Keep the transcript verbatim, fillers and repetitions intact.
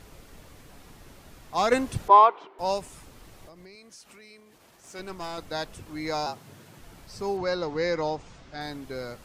aren't part of a mainstream cinema that we are so well aware of and uh,